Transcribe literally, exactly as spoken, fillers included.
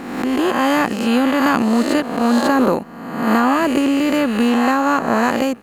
ᱩᱱᱤ ᱟᱭᱟᱜ ᱡᱤᱭᱚᱱ ᱨᱮᱱᱟᱜ ᱢᱩᱪᱟᱹᱫ ᱯᱩᱱ ᱪᱟᱸᱫᱳ ᱱᱟᱣᱟ ᱫᱤᱞᱞᱤ ᱨᱮ ᱵᱤᱨᱞᱟᱣᱟᱜ ᱚᱲᱟᱜ ᱨᱮᱭ